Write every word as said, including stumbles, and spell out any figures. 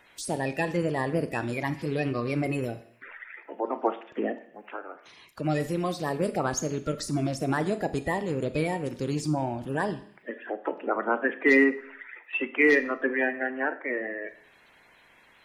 Al alcalde de La Alberca, Miguel Ángel Luengo, bienvenido. Bueno, pues bien, muchas gracias. Como decimos, La Alberca va a ser el próximo mes de mayo capital europea del turismo rural. Exacto, la verdad es que sí que no te voy a engañar que